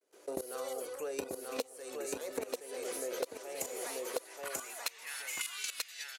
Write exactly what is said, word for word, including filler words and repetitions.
Play, play, play, play, play,